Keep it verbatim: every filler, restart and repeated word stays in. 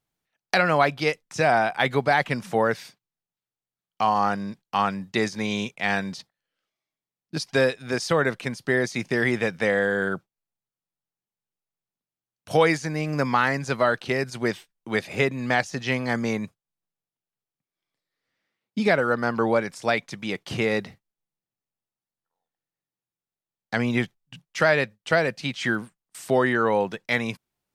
I don't know. I get, uh, I go back and forth on, on Disney and just the, the sort of conspiracy theory that they're poisoning the minds of our kids with, with hidden messaging. I mean, you got to remember what it's like to be a kid. I mean, you try to try to teach your four-year-old anything